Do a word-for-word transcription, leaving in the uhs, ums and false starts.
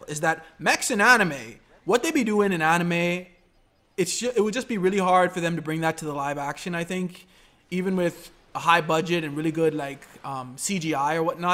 is that mechs in anime, what they be doing in anime, it's just, it would just be really hard for them to bring that to the live action, I think, even with a high budget and really good like um, C G I or whatnot.